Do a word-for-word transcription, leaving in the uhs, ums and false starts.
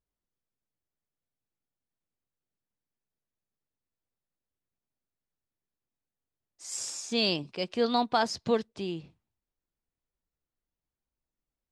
Sim, que aquilo não passe por ti.